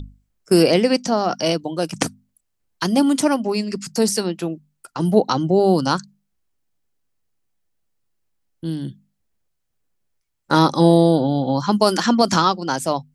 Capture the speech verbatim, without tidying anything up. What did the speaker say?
그 엘리베이터에 뭔가 이렇게 탁 안내문처럼 보이는 게 붙어 있으면 좀 안 보, 안 보나? 음. 아, 어, 어, 어. 한 번, 한 번 당하고 나서.